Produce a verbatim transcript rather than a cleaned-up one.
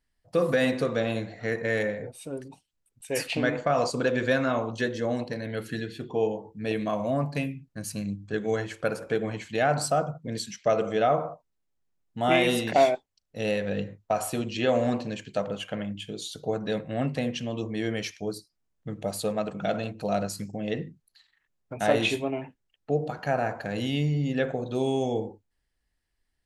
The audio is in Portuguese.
Tô bem, tô bem. É, é, Nossa, como é que certinho. fala? Sobrevivendo ao dia de ontem, né? Meu filho ficou meio mal ontem, assim, pegou, parece que pegou um resfriado, sabe? O início de quadro viral. Que isso, Mas, cara? é, velho, passei o dia ontem no hospital praticamente. Eu acordei ontem, a gente não dormiu, eu e minha esposa. Me passou a madrugada em claro, assim, com ele. Aí, Cansativo, né? pô, pra caraca. Aí ele acordou.